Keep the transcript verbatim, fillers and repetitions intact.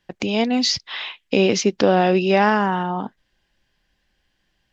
tienes, eh, si todavía